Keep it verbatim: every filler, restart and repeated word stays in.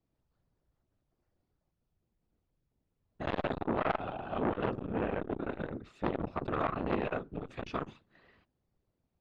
آه، و- أو في محاضرة عادية بيبقى فيها شرح،